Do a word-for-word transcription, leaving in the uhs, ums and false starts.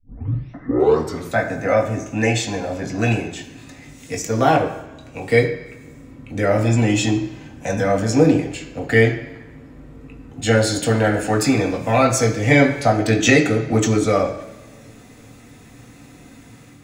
to the fact that they're of his nation and of his lineage. It's the latter, okay? They're of his nation and they're of his lineage, okay? Genesis twenty-nine and fourteen. And Laban said to him, talking to Jacob, which was uh,